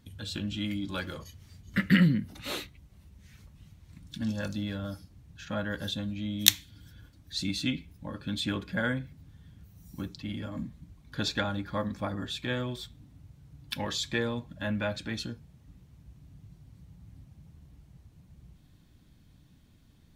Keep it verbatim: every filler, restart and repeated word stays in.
S N G Lego. And you have the uh, Strider S N G C C, or concealed carry, with the um, Cascadi carbon fiber scales, or scale and backspacer.